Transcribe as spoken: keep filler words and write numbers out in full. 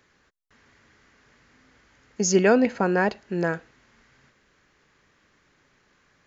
зеленый фонарь на